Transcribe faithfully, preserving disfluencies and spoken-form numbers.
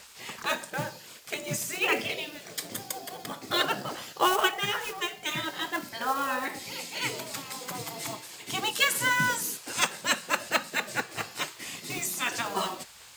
Can you see? I can't even. Oh, now he went down on the floor. Give me kisses. He's such a love.